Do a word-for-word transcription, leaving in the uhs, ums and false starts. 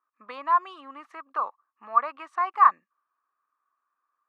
ᱵᱮᱱᱟᱢᱤ ᱤᱭᱩᱱᱤᱥᱮᱯᱷ ᱫᱚ ᱢᱚᱬᱮ ᱜᱮᱥᱟᱭ ᱜᱟᱱ?